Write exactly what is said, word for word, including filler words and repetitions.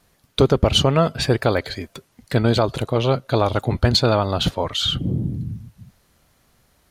Tota persona cerca l'èxit, que no és altra cosa que la recompensa davant l'esforç.